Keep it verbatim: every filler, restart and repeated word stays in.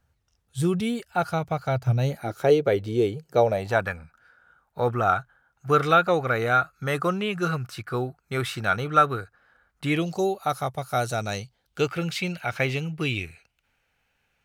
जुदि आखा-फाखा थानाय आखाय बायदियै गावनाय जादों, अब्ला बोरला गावग्राया मेगननि गोहोमथिखौ नेवसिनानैब्लाबो दिरुंखौ आखा-फाखा जानाय गोख्रोंसिन आखायजों बोयो।